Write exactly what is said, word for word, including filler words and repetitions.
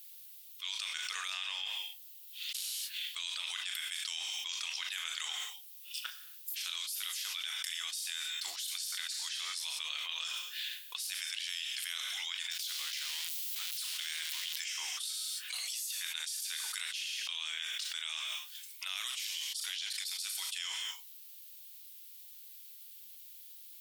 Bylo tam vyprodáno, bylo tam hodně vypito, bylo tam hodně vedro. Shoutout teda všem lidem, který vlastně, to už jsme se tady vyzkoušeli s Labelem, ale vlastně vydržejí dvě a půl hodiny třeba, že jo, na jsou dvě repový ty shows. Na místě. Jedna je sice jako kratší, ale je to teda náročný, s každým, s kým jsem se fotil.